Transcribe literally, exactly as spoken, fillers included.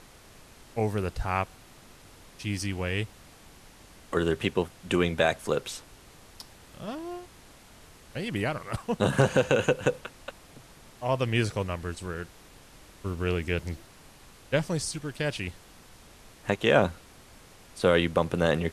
over the top, cheesy way. Or are there people doing backflips? Uh, maybe, I don't know. All the musical numbers were were really good and definitely super catchy. Heck yeah. So are you bumping that in your